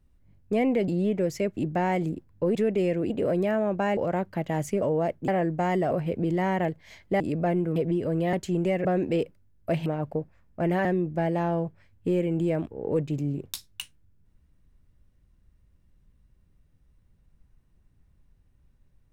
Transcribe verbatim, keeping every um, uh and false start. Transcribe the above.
Nyande ɗi yiido sei i baali o joderu iɗi o nyama baali o rakkata sei o waɗi laral bala o heɓi laral laɓi ɓandu heɓi o nyati nder bamɓe o mako o nami balawo yeri ndiyam o dilli.